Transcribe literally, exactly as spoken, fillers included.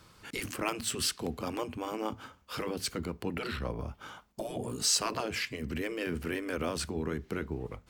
i francuskog amandmana Hrvatska ga podržava. O sadašnje vrijeme je vrijeme razgovora i pregovora.